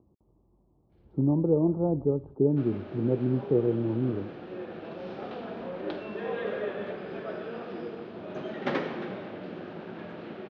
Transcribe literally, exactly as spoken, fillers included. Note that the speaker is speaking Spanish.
Su nombre honra a George Grenville, primer ministro del Reino Unido.